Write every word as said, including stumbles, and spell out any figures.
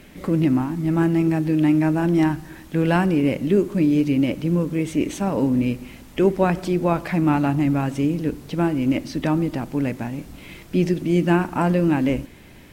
ခုနှစ်မှာမြန်မာနိုင်ငံသူနိုင်ငံသားများလူလားနေတဲ့လူအခွင့်အရေးတွေနဲ့ဒီမိုကရေစီအဆောက်အအုံတွေတိုးပွားကြီးပွားခိုင်မာလာနိုင်ပါစေလို့ကျမအနေနဲ့ဆုတောင်းမေတ္တာပို့လိုက်ပါတယ်ပြည်သူပြည်သားအားလုံးကလည်း